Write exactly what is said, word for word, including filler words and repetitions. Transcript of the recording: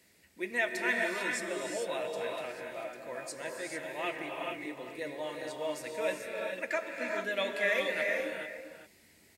We didn't have time to really spend a whole lot of time talking about the courts, and I figured a lot of people would be able to get along as well as they could. And a couple people did okay, and a